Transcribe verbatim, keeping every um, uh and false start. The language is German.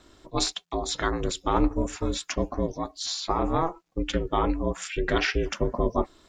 Ostausgang des Bahnhofes Tokorodsawa und dem Bahnhof Higashi Tokorodd.